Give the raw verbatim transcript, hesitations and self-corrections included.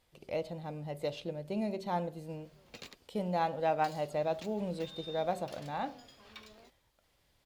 Die Eltern haben halt sehr schlimme Dinge getan mit diesen Kindern oder waren halt selber drogensüchtig oder was auch immer.